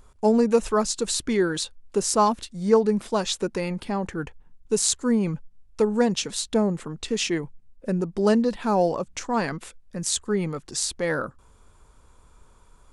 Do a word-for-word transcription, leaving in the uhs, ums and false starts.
Only the thrust of spears, the soft, yielding flesh that they encountered, the scream, the wrench of stone from tissue, and the blended howl of triumph and scream of despair.